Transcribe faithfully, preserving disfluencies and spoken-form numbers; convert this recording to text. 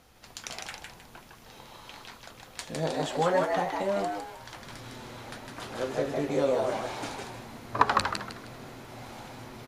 Yeah, there's one in pack here. I'll do the other one.